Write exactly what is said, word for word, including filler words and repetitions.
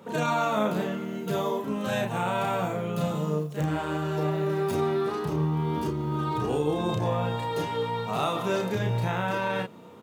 Darling, don't let our love die. Oh, what of the good times?